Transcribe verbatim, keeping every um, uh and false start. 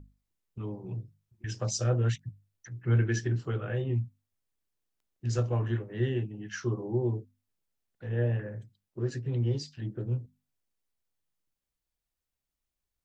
no mês passado, acho que foi a primeira vez que ele foi lá e eles aplaudiram ele, ele chorou, é coisa que ninguém explica, né?